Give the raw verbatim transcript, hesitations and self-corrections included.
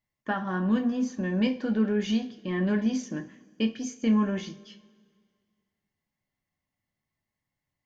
par un monisme méthodologique et un holisme épistémologique.